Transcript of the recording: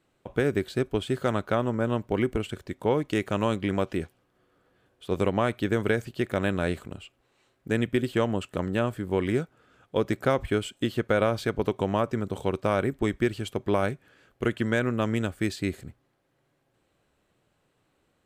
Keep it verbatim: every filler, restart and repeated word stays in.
Απέδειξε πως είχα να κάνω με έναν πολύ προσεκτικό και ικανό εγκληματία. Στο δρομάκι δεν βρέθηκε κανένα ίχνος. Δεν υπήρχε όμως καμιά αμφιβολία ότι κάποιος είχε περάσει από το κομμάτι με το χορτάρι που υπήρχε στο πλάι προκειμένου να μην αφήσει ίχνη.